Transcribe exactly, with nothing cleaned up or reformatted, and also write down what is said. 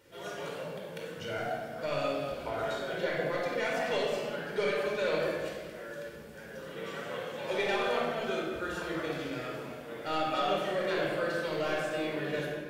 Jack. Uh, Jack, brought your hands close. Go ahead and put that over. Okay, now we're going to the person you're thinking of. Um, I don't know if you wrote down your first and last name or just